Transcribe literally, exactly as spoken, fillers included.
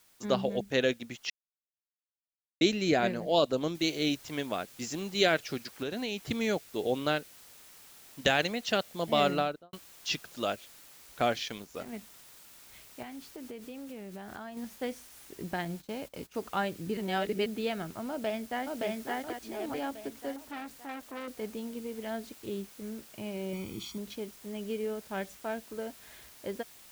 Hı daha hı. opera gibi çıkıyor. Belli yani evet. O adamın bir eğitimi var. Bizim diğer çocukların eğitimi yoktu. Onlar derme çatma evet. barlardan çıktılar karşımıza. Evet. Yani işte dediğim gibi ben aynı ses bence çok aynı birine öyle bir diyemem ama benzer ama benzer ama yaptıkları ters farklı dediğin gibi birazcık eğitim e, işin içerisine giriyor, tarz farklı. E,